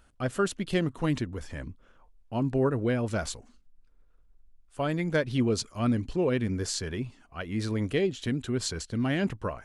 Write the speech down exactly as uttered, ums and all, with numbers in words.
I first became acquainted with him on board a whale vessel. Finding that he was unemployed in this city, I easily engaged him to assist in my enterprise.